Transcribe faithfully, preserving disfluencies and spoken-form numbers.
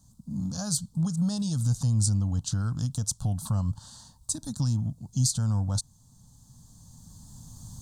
as with many of the things in The Witcher, it gets pulled from typically Eastern or Western